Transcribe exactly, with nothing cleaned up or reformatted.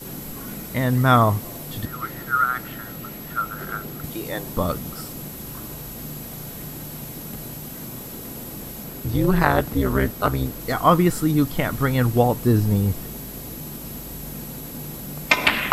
and mouth to do an interaction with each other as Mickey and Bugs. You had the original. I mean, obviously you can't bring in Walt Disney.